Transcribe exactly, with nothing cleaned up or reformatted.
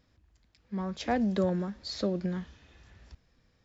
молчат дома судно